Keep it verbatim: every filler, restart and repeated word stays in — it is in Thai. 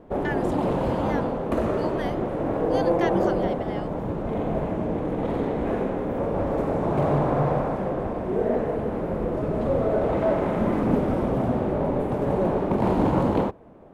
อ่านหนังสือเงียบรู้ไหมเรื่องมันกลายเป็นข่าวใหญ่ไปแล้ว